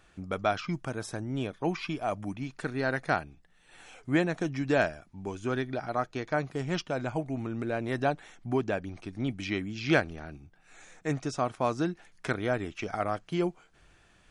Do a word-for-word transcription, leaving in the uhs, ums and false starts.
بە باشی و پەرەسەندنی ڕەوشی ئابووری کڕیارەکان. وێنەکە جودایە بۆ زۆرێک لە عێراقیەکان کە هێشتا لە هەوڵ و ململانیەدان بۆ دابینکردنی بژێوی ژیانیان. ئینتیسار فازل کڕیارێکی عێراقیە و